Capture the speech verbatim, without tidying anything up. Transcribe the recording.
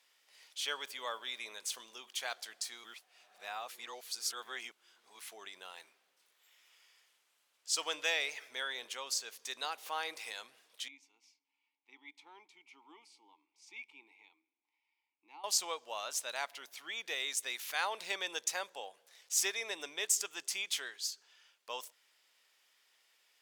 Share with you our reading that's from Luke chapter two, forty-nine. So when they, Mary and Joseph, did not find him, Jesus, they returned to Jerusalem, seeking him. Now so it was that after three days they found him in the temple, sitting in the midst of the teachers, both